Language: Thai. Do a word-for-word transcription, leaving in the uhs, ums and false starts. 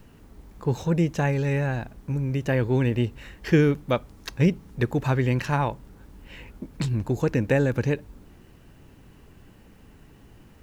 กูโคตรดีใจเลยอ่ะมึงดีใจกับกูหน่อยดิคือแบบเฮ้ยเดี๋ยวกูพาไปเลี้ยงข้าวกูโคตรตื่นเต้นเลยประเทศ